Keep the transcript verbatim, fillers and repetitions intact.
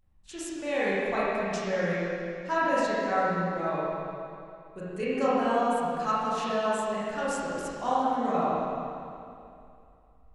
Just Mary, quite contrary, how does your garden grow? With dingle bells and cockle shells and cowslips all in a row.